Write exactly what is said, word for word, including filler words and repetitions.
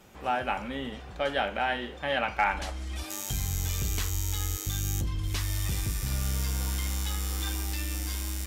ลายหลังนี่ก็อยากได้ให้อลังการนะครับ